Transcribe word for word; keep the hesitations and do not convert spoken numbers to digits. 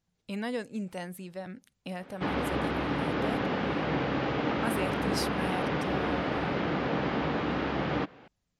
Én nagyon intenzíven éltem meg az egyetemet. Azért is, mert